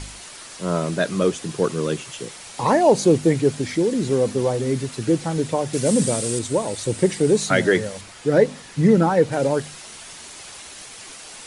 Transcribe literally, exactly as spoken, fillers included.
um, that most important relationship. I also think if the shorties are of the right age, it's a good time to talk to them about it as well. So picture this scenario, I agree. Right? You and I have had our